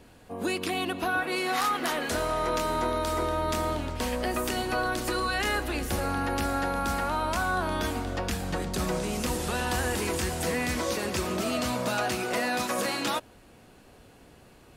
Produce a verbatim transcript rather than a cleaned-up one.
We came to party all night long and sing along to every song. We don't need nobody's attention, don't need nobody else.